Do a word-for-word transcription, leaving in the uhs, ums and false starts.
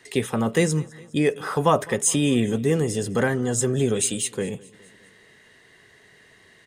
Такий фанатизм і хватка цієї людини зі збирання землі російської.